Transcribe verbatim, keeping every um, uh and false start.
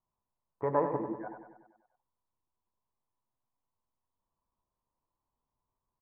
Cái đấy thì